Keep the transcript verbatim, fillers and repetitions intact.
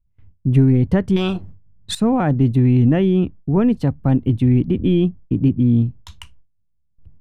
joweetati sowaade joweenayi woni cappanɗe joweeɗiɗi e ɗiɗi.